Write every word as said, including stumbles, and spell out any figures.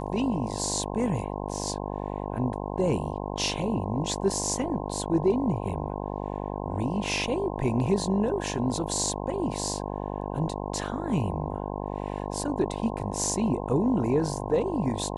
these spirits, and they change the sense within him, reshaping his notions of space and time, so that he can see only as they used